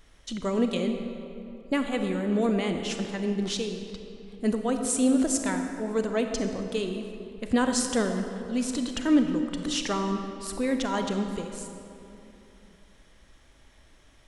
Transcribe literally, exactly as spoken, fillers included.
She'd grown again, now heavier and more mannish from having been shaved, and the white seam of a scar over the right temple gave, if not a stern, at least a determined look to the strong, square-jawed young face.